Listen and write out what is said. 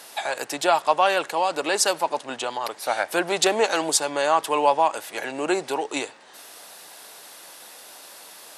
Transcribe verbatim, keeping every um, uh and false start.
تجاه قضايا الكوادر ليس فقط بالجمارك، صحيح. بل بجميع المسميات والوظائف. يعني نريد رؤية